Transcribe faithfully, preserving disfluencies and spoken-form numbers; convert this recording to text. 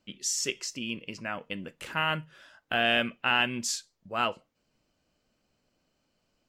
sixteen is now in the can. Um, and, well,